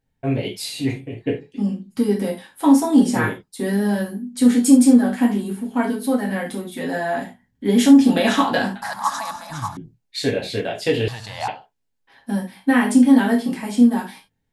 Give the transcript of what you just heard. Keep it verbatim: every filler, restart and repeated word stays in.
没趣。嗯，对对对，放松一下，对。觉得就是静静地看着一幅画儿，就坐在那儿，就觉得人生挺美好的。嗯，是的是的，确实是这样。嗯，那今天聊得挺开心的。